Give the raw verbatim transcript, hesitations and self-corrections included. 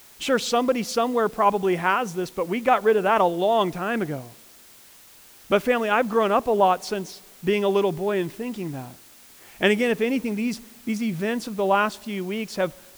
Sure, somebody somewhere probably has this, but we got rid of that a long time ago. But family, I've grown up a lot since being a little boy and thinking that. And again, if anything, these, these events of the last few weeks have